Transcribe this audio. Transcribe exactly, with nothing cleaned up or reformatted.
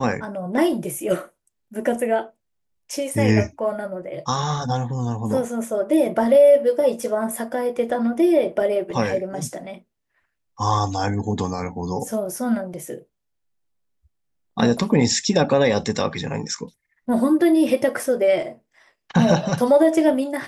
はい。あの、ないんですよ。部活が。小さい学ええ、校なので。ああ、なるほど、なるほそうど。そうそう。で、バレー部が一番栄えてたので、バレー部にはい。入りましたね。ああ、なるほど、なるほど。そう、そうなんです。あ、じゃあなんか、特に好きだからやってたわけじゃないんですか？もう本当に下手くそで、もう友達がみんな